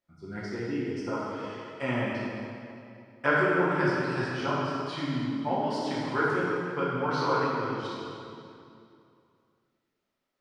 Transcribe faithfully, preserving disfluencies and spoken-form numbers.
That's the next day eat and stuff, and everyone has has jumped to almost to Griffin, but more so I think Leisure Suite.